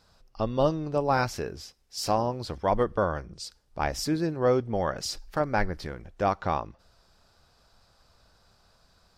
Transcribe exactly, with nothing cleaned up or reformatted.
Among the Lasses, Songs of Robert Burns by Susan Rode Morris from Magnatune dot com.